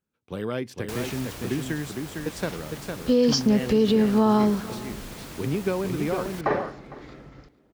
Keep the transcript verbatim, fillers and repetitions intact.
Playwrights, technicians, producers, et cetera, et cetera. Песня «Перевал». When you go into the ark,